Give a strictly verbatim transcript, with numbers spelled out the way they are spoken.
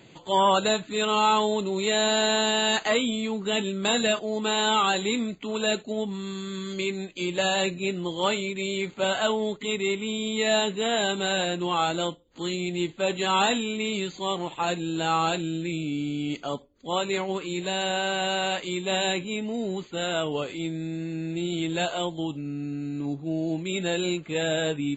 قال فرعون يا أيها الملأ ما علمت لكم من إله غيري فأوقر لي يا هامان على الطين فاجعل لي صرحا لعلي أطلع إلى إله موسى وإني لأظنه من الكاذبين.